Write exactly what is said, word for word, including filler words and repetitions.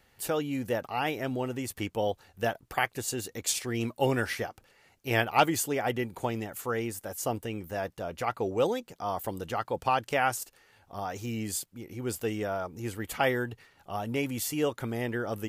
tell you that I am one of these people that practices extreme ownership. And obviously, I didn't coin that phrase. That's something that uh, Jocko Willink uh, from the Jocko podcast. Uh, he's he was the uh, he's retired uh, Navy SEAL commander of the